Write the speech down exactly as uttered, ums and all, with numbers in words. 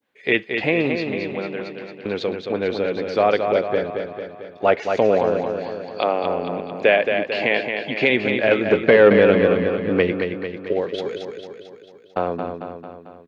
It pains me when there's when there's a when there's an exotic weapon like Thorn um, that you can't you can't even at the bare minimum make orbs with. Um,